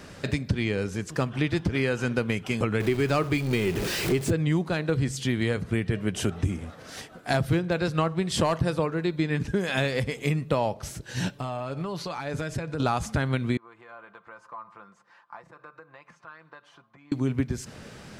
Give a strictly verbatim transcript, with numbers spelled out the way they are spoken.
I think three years. It's completed three years in the making already without being made. It's a new kind of history we have created with Shuddhi. A film that has not been shot has already been in, uh, in talks. Uh, no, so as I said the last time when we were here at a press conference, I said that the next time that Shuddhi will be discussed